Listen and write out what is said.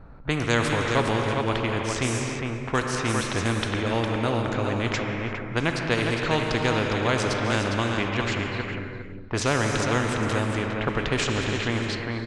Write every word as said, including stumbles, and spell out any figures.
Being therefore troubled at what he had seen, for it seemed to him to be all of a melancholy nature, the next day he called together the wisest men among the Egyptians, desiring to learn from them the interpretation of his dreams.